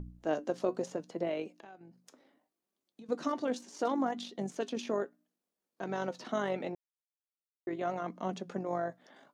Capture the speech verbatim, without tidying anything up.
the, the focus of today. Um, you've accomplished so much in such a short amount of time, and you're a young entrepreneur.